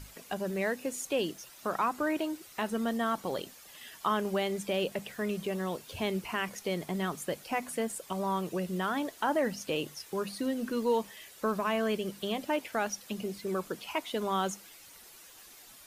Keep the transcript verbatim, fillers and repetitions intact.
of America's states for operating as a monopoly. On Wednesday, Attorney General Ken Paxton announced that Texas, along with nine other states, were suing Google for violating antitrust and consumer protection laws